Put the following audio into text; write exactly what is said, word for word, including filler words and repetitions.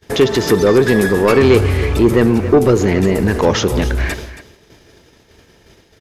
Češće su Beograđani govorili idem u bazene na Košutnjak.